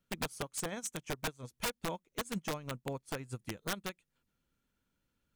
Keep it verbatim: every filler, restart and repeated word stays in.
The success that your business pep talk is enjoying on both sides of the Atlantic.